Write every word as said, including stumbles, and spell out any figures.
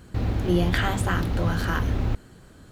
เลี้ยงค่ะสามตัวค่ะ